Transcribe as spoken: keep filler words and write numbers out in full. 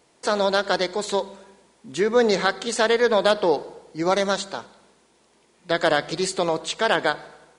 さの中でこそ十分に発揮されるのだと言われました。だからキリストの力が